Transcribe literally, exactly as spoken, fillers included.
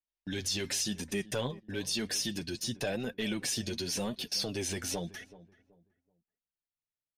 Le dioxyde d'étain, le dioxyde de titane et l'oxyde de zinc sont des exemples.